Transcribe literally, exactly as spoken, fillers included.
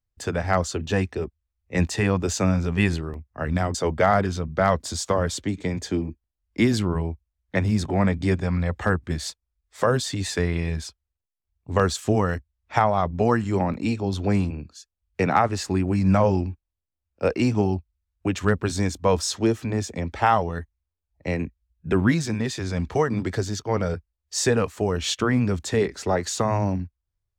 to the house of Jacob and tell the sons of Israel. All right, now, so God is about to start speaking to Israel, and he's going to give them their purpose. First, he says, verse four, how I bore you on eagle's wings. And obviously we know an eagle, which represents both swiftness and power. And the reason this is important because it's going to set up for a string of texts like Psalm